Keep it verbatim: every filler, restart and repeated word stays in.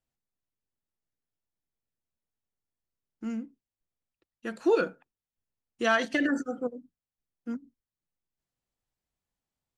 Mhm. Ja, cool. Ja, ich kenne das auch so. Hm?